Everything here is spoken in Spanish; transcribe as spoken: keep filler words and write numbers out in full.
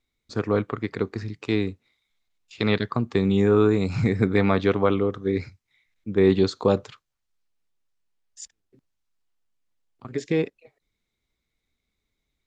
hacerlo a él porque creo que es el que genera contenido de, de mayor valor de, de ellos cuatro. Porque es que